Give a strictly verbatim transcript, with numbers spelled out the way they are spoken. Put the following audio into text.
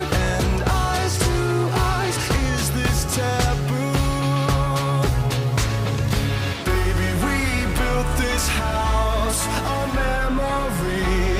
And eyes to eyes, is this taboo? Baby, we built this house on memory.